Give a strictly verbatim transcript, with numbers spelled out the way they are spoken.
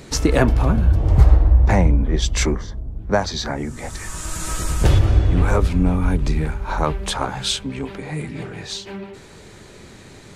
It's the Empire. Pain is truth. That is how you get it. You have no idea how tiresome your behavior is.